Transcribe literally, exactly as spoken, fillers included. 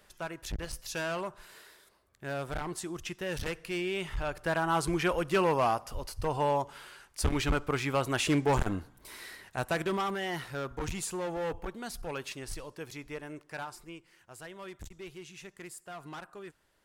tady předestřel v rámci určité řeky, která nás může oddělovat od toho, co můžeme prožívat s naším Bohem. A tak kdo máme Boží slovo, pojďme společně si otevřít jeden krásný a zajímavý příběh Ježíše Krista v Markovi